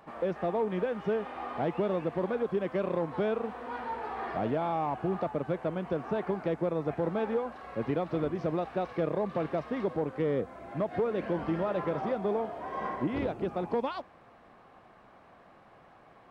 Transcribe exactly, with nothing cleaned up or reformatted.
estadounidense. Hay cuerdas de por medio, tiene que romper. Allá apunta perfectamente el second, que hay cuerdas de por medio. El tirante le dice a Black Cat que rompa el castigo porque no puede continuar ejerciéndolo. Y aquí está el codazo.